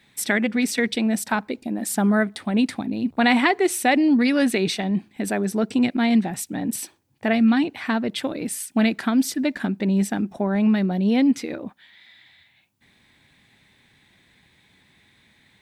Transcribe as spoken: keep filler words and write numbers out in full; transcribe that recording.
Started researching this topic in the summer of twenty twenty when I had this sudden realization as I was looking at my investments that I might have a choice when it comes to the companies I'm pouring my money into.